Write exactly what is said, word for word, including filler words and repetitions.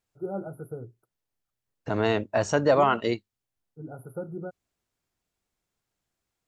فيها الاساسات. تمام، اسد دي عباره عن ايه؟ الاساسات دي بقى